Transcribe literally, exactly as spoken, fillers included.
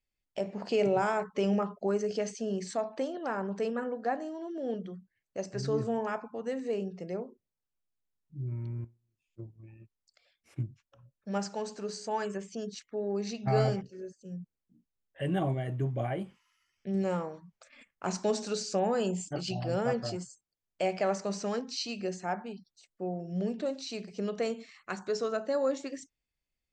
É porque lá tem uma coisa que, assim, só tem lá, não tem mais lugar nenhum no mundo. E as pessoas Olha. vão lá pra poder ver, entendeu? Hum, deixa eu ver. Umas construções, assim, tipo, Ah, gigantes, assim. é não, é Dubai. Não. As construções Ah, tá, ah, tá. gigantes é aquelas construções antigas, sabe? Tipo, muito antiga, que não tem. As pessoas até hoje ficam.